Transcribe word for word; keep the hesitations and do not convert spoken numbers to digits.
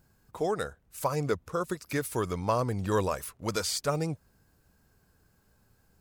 Corner. Find the perfect gift for the mom in your life with a stunning